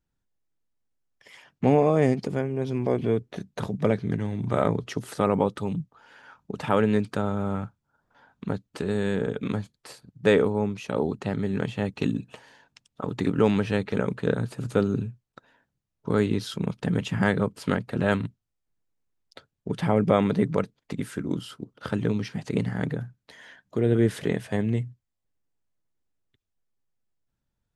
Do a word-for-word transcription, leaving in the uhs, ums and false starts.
ما هو اه يعني انت فاهم، لازم برضه ت- تاخد بالك منهم بقى وتشوف طلباتهم، وتحاول ان انت ما ت... ما تضايقهمش او تعمل مشاكل او تجيب لهم مشاكل او كده. تفضل كويس وما بتعملش حاجة وبتسمع الكلام، وتحاول بقى اما تكبر تجيب فلوس وتخليهم مش محتاجين حاجة. كل ده بيفرق، فاهمني؟